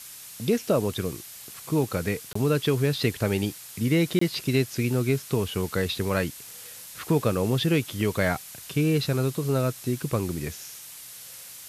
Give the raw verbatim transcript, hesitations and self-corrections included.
ゲストはもちろん、福岡で友達を増やしていくためにリレー形式で次のゲストを紹介してもらい、福岡の面白い起業家や経営者などとつながっていく番組です。